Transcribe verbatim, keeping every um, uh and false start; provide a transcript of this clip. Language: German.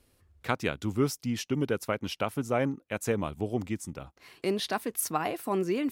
Katja, du wirst die Stimme der zweiten Staffel sein. Erzähl mal, worum geht's denn da? In Staffel zwei von Seelenverliebt